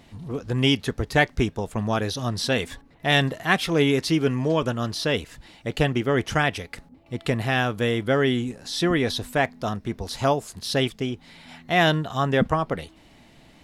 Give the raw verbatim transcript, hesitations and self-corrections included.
the need to protect people from what is unsafe. And actually, it's even more than unsafe. It can be very tragic. It can have a very serious effect on people's health and safety and on their property.